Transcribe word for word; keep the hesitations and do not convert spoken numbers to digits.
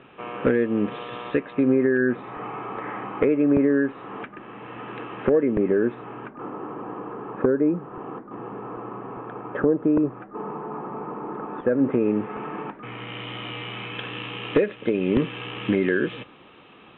one hundred sixty meters, eighty meters, forty meters, thirty, twenty, seventeen, fifteen meters,